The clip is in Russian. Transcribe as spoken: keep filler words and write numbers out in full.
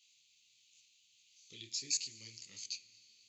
полицейский в майнкрафте